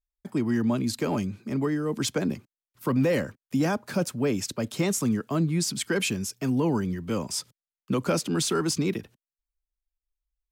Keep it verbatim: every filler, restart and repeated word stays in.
exactly where your money's going and where you're overspending. From there, the app cuts waste by canceling your unused subscriptions and lowering your bills. No customer service needed.